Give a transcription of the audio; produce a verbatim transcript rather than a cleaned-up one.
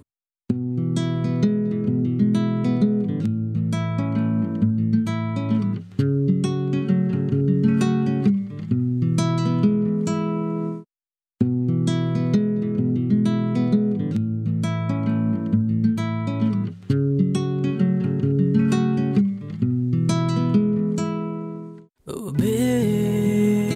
Oh babe,